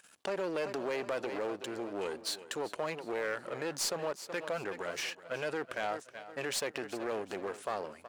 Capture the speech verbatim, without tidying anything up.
Plato led the way by the road through the woods, to a point where, amid somewhat thick underbrush, another path intersected the road they were following.